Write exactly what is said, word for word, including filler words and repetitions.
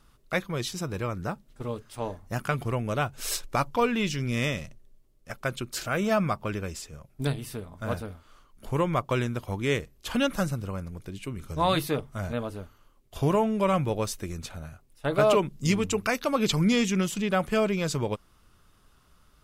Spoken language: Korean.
깔끔하게 씻어 내려간다? 그렇죠. 약간 그런 거라 막걸리 중에 약간 좀 드라이한 막걸리가 있어요. 네, 있어요. 네. 맞아요. 그런 막걸리인데 거기에 천연탄산 들어가 있는 것들이 좀 있거든요. 어, 있어요. 네, 네 맞아요. 그런 거랑 먹었을 때 괜찮아요. 제가 그러니까 좀 입을 음. 좀 깔끔하게 정리해주는 술이랑 페어링해서 먹어.